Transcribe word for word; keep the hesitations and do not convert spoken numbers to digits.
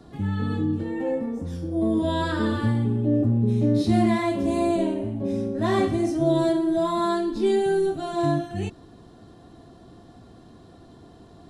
Why should I care? Life is one long jubilee.